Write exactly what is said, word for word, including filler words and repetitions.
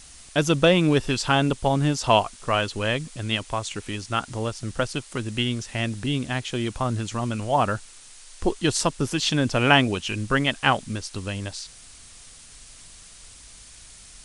As a being with his hand upon his heart, cries Wegg, and the apostrophe is not the less impressive for the being's hand being actually upon his rum and water. Put your supposition into language and bring it out, Mister Venus.